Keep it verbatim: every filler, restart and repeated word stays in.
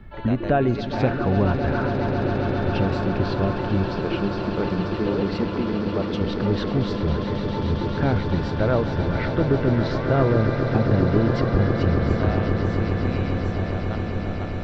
Виталий Церковата. Участники схватки в страшности продемонстрировали все приемы борцовского искусства. Каждый старался во что бы то ни стало одолеть противника.